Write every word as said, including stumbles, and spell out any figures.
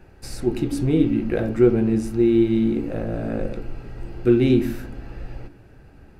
What keeps me uh, driven is the uh, belief